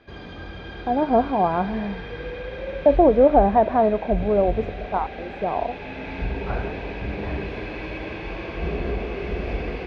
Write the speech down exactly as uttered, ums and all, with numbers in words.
啊，那很好啊，但是我就很害怕那种恐怖的，我不想打，很小。